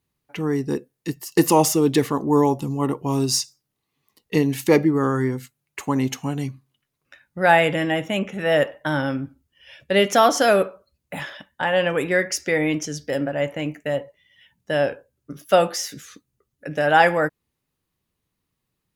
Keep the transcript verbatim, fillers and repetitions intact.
that it's it's also a different world than what it was in February of twenty twenty. Right. And I think that, um, but it's also, I don't know what your experience has been, but I think that the folks that I work